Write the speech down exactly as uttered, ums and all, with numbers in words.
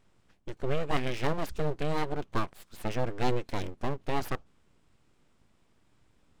incluindo a região, mas que não tem agrotóxico, seja orgânica. Então tem essa